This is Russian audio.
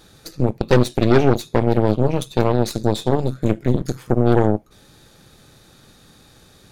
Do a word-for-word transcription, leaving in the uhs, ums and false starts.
Мы пытались придерживаться по мере возможности ранее согласованных или принятых формулировок.